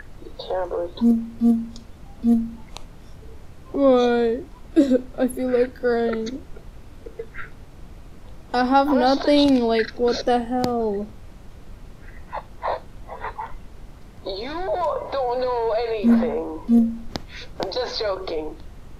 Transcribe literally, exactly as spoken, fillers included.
Terribly. Why? I feel like crying. I have nothing, like, what the hell? You don't know anything. I'm just joking.